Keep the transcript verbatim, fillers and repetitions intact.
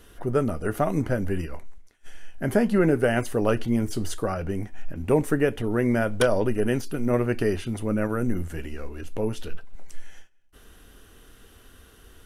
with another fountain pen video. And thank you in advance for liking and subscribing, and don't forget to ring that bell to get instant notifications whenever a new video is posted.